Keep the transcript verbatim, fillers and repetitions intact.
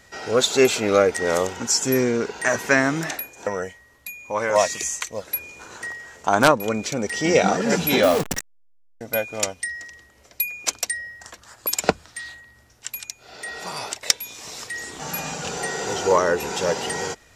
What station you like now? Let's do F M. Memory. Well, here, watch. Just, look. I know, but when you turn the key out. Turn the key off. Turn it back on. Fuck. Those wires are touching.